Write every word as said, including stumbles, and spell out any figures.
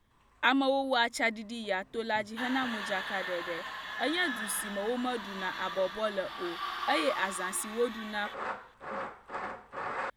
Amewo wɔa tsaɖiɖi ya to la dzi hena modzakaɖeɖe. Enye du si me womeɖuna abɔbɔ le o eye azã si woɖuna